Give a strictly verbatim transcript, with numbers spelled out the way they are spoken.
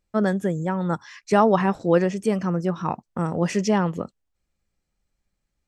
又能怎样呢？只要我还活着是健康的就好。嗯，我是这样子。